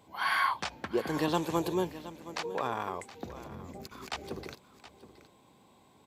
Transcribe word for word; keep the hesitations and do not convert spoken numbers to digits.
Wow, dia tenggelam teman-teman. Wow, wow. Coba kita